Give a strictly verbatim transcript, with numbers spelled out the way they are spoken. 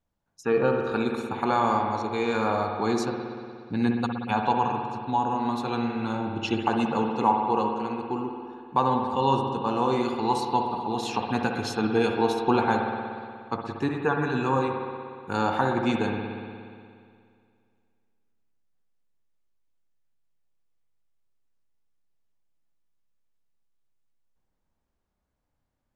سيئة بتخليك في حالة مزاجية كويسة، إن أنت يعتبر بتتمرن مثلا، بتشيل حديد أو بتلعب كورة أو الكلام ده كله. بعد ما بتخلص بتبقى اللي هو إيه، خلصت طاقتك، خلصت شحنتك السلبية، خلصت كل حاجة. فبتبتدي تعمل اللي هو إيه، آه، حاجة جديدة يعني.